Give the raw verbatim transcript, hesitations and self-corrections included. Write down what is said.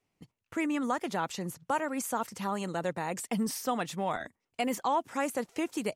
premium luggage options, buttery soft Italian leather bags, and so much more. And is all priced at fifty to